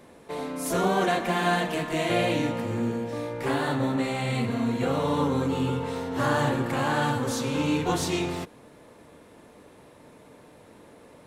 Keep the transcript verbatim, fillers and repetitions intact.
空かけてゆくカモメのように遥か星々